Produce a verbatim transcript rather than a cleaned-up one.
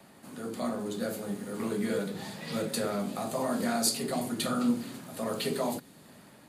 Their punter was definitely really good. But uh, I thought our guys' kickoff return, I thought our kickoff